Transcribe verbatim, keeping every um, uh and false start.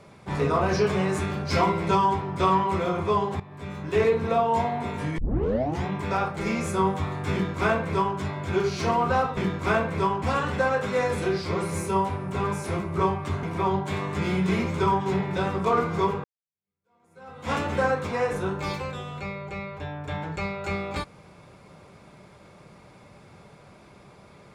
Et dans la jeunesse, j'entends dans le vent l'élan du partisan du printemps, le chant là du printemps, un dièse chaussant dans ce blanc vent militant d'un volcan. Un dièse.